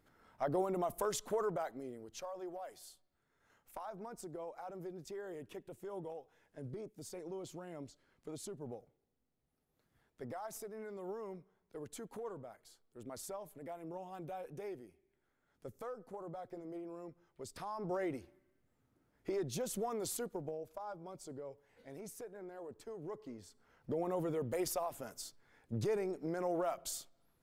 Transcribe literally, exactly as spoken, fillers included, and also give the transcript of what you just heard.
I go into my first quarterback meeting with Charlie Weiss. Five months ago, Adam Vinatieri had kicked a field goal and beat the Saint Louis Rams for the Super Bowl. The guy sitting in the room, there were two quarterbacks. There was myself and a guy named Rohan Davey. The third quarterback in the meeting room was Tom Brady. He had just won the Super Bowl five months ago, and he's sitting in there with two rookies going over their base offense, getting mental reps.